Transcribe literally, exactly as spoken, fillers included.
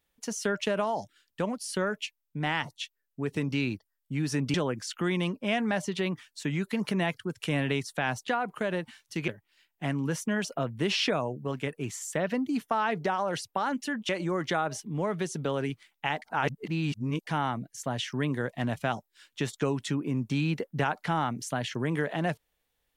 to search at all. Don't search, match with Indeed. Use Indeed screening and messaging so you can connect with candidates' fast job credit together. And listeners of this show will get a seventy-five dollars sponsored Get Your Jobs more visibility at Indeed.com slash Ringer NFL. Just go to Indeed.com slash Ringer NFL.